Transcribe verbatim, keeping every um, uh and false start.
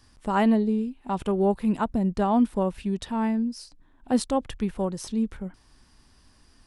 Finally, after walking up and down for a few times, I stopped before the sleeper.